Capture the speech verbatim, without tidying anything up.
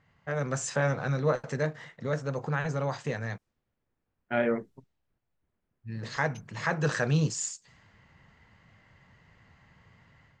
فعلا، بس فعلا انا الوقت ده الوقت ده بكون عايز اروح فيه انام. ايوه. لحد لحد الخميس.